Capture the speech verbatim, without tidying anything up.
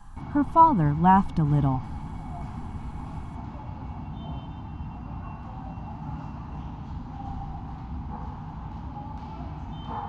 Her father laughed a little.